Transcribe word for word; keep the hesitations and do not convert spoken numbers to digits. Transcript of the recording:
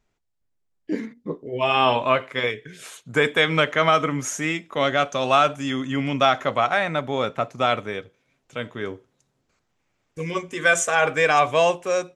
Uau, ok. Deitei-me na cama, adormeci com a gata ao lado e o, e o mundo a acabar. Ah, é na boa, está tudo a arder. Tranquilo. Se o mundo estivesse a arder à volta,